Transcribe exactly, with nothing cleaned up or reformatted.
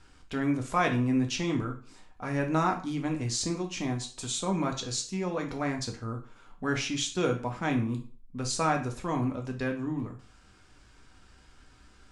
During the fighting in the chamber, I had not even a single chance to so much as steal a glance at her where she stood behind me beside the throne of the dead ruler.